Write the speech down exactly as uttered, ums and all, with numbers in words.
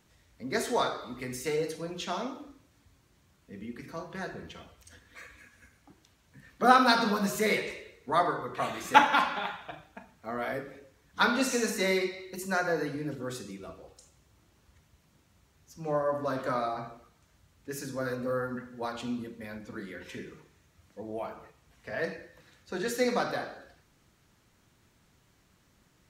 And guess what? You can say it's Wing Chun. Maybe you could call it bad Wing Chun. But I'm not the one to say it. Robert would probably say it. All right? I'm just going to say it's not at a university level. It's more of like a, this is what I learned watching Ip Man three or two or one. Okay? So just think about that.